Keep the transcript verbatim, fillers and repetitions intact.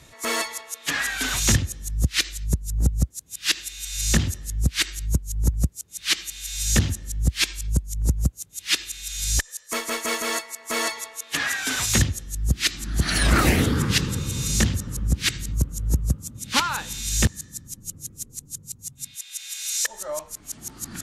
Hi. Oh, girl.